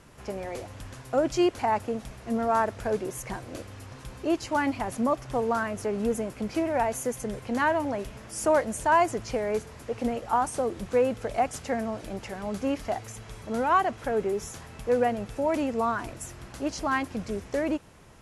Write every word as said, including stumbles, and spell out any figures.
area, O G Packing, and Murata Produce Company. Each one has multiple lines that are using a computerized system that can not only sort and size the cherries, but can also grade for external and internal defects. In Murata Produce, they're running forty lines. Each line can do thirty